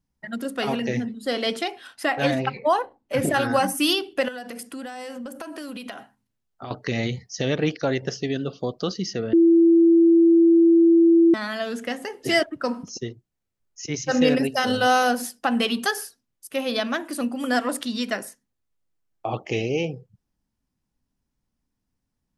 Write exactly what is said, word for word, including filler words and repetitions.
En otros Ah, países le ok. dicen dulce de leche. O sea, el Ay, sabor es algo ajá, así, pero la textura es bastante durita. ok. Se ve rico. Ahorita estoy viendo fotos y se ve. Ah, ¿la buscaste? Sí, es rico. Sí, sí, sí se ve También están rico. los panderitos, es que se llaman, que son como unas rosquillitas. Ok.